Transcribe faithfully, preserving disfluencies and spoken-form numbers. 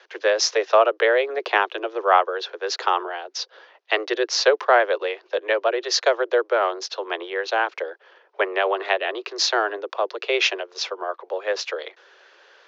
After this, they thought of burying the captain of the robbers with his comrades, and did it so privately that nobody discovered their bones till many years after, when no one had any concern in the publication of this remarkable history.